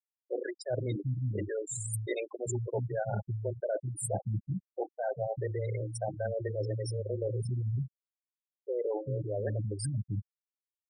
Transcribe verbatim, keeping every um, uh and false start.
con Richard Mille. Ellos tienen como su propia contratista o casa donde le ensamblan, donde le hacen esos relojes. Pero ya bueno, pues